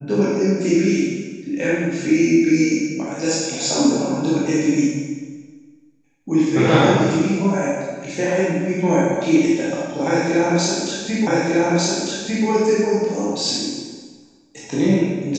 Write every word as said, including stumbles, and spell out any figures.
عندهم الام في بي. الام في بي لازم تحسب لي طبعا، عندهم الام في بي. والفريق عنده الام في بي مرعب. الفريق عنده الام في بي مرعب. اوكي انت افضل لاعب في العالم هسه بتختفي، لاعب في العالم هسه بتختفي بولد زي بولد اه بس التنين